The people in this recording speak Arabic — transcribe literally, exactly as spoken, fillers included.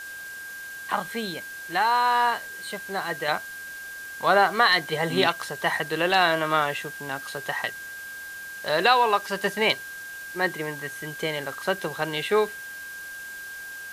حرفيا لا شفنا أداء ولا ما أدري هل هي أقصى أحد ولا لا. أنا ما أشوفنا أقصى أحد. أه لا والله أقصى اثنين، ما أدري من الثنتين اللي قصتهم. خلني أشوف.